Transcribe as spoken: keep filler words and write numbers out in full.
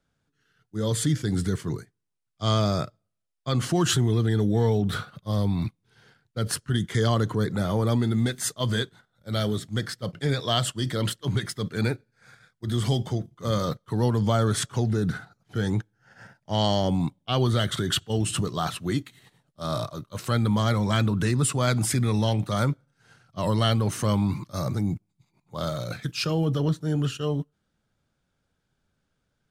We all see things differently. Uh, unfortunately, we're living in a world um, that's pretty chaotic right now, and I'm in the midst of it, and I was mixed up in it last week, and I'm still mixed up in it with this whole co- uh, coronavirus COVID thing. Um, I was actually exposed to it last week. Uh, a, a friend of mine, Orlando Davis, who I hadn't seen in a long time, uh, Orlando from, uh, I think, uh, Hit Show, that was the name of the show?